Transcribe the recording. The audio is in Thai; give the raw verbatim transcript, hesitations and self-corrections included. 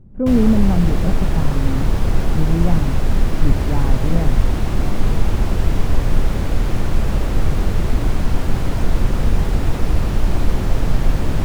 พรุ่งนี้มันวันหยุดราชการนะมีหรือยังหยุดยาวด้วย